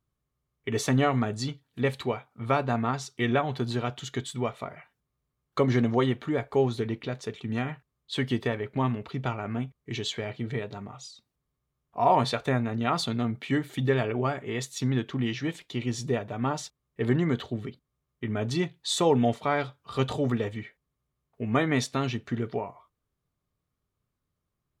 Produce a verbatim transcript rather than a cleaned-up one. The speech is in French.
Et le Seigneur m'a dit, « Lève-toi, va à Damas, et là on te dira tout ce que tu dois faire. » Comme je ne voyais plus à cause de l'éclat de cette lumière, ceux qui étaient avec moi m'ont pris par la main, et je suis arrivé à Damas. Or, un certain Ananias, un homme pieux, fidèle à la loi et estimé de tous les Juifs qui résidaient à Damas, est venu me trouver. Il m'a dit, « Saul, mon frère, retrouve la vue. » Au même instant, j'ai pu le voir.